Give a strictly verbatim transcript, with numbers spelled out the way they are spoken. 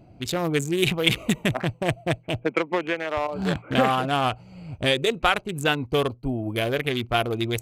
Diciamo così, poi Sei troppo generoso. No, no, ehm, del Partizan Tortuga. Perché vi parlo di ques